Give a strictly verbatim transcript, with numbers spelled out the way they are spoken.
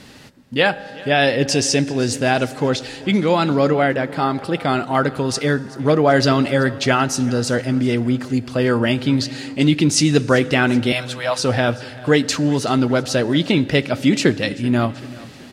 Yeah, yeah, it's as simple as that, of course. You can go on rotowire dot com, click on articles. Eric, RotoWire's own Eric Johnson does our N B A weekly player rankings, and you can see the breakdown in games. We also have great tools on the website where you can pick a future date, you know.